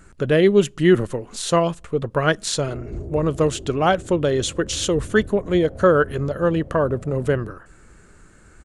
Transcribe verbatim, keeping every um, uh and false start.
The day was beautiful, soft with a bright sun, one of those delightful days which so frequently occur in the early part of November.